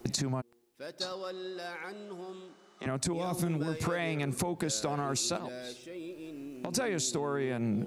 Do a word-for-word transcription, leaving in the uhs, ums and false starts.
too much. You know, too often we're praying and focused on ourselves. I'll tell you a story, and